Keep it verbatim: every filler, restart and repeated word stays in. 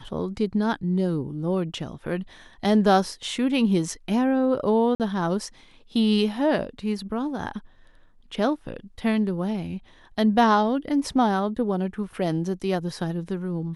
did not know Lord Chelford, and thus shooting his arrow o'er the house, he hurt his brother. Chelford turned away, and bowed and smiled to one or two friends at the other side of the room.